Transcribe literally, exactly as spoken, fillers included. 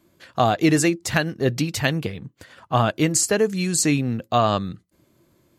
Uh, it is a ten a D ten game. Uh, instead of using um,